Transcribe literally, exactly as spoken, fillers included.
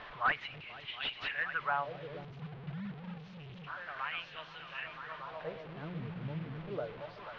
Lighting it, she turned around, lying on the bed, face down with mum's pillows.